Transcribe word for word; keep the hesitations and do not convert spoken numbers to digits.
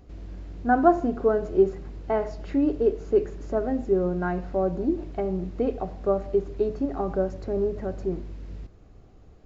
number sequence is S three eight six seven zero nine four D and date of birth is eighteen August twenty thirteen